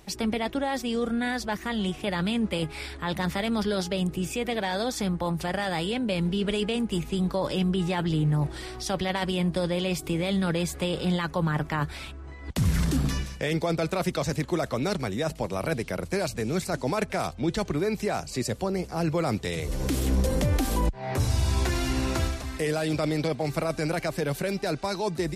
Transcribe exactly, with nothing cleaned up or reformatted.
Las temperaturas diurnas bajan ligeramente. Alcanzaremos los veintisiete grados en Ponferrada y en Bembibre y veinticinco en Villablino. Soplará viento del este y del noreste en la comarca. En cuanto al tráfico, se circula con normalidad por la red de carreteras de nuestra comarca. Mucha prudencia si se pone al volante. El Ayuntamiento de Ponferrada tendrá que hacer frente al pago de